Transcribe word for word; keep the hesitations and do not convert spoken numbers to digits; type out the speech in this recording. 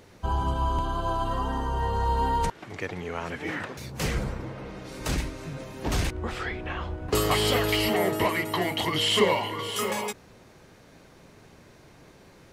I'm getting you out of here. We're free now. À chaque jour, on parie contre le sort.